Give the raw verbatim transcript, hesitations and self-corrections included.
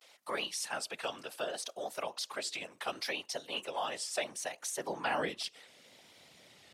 Greece has become the first Orthodox Christian country to legalize same-sex civil marriage.